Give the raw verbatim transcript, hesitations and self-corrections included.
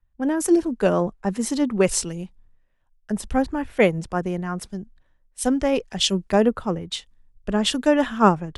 When I was a little girl, I visited Wesley and surprised my friends by the announcement, "Someday I shall go to college, but I shall go to Harvard."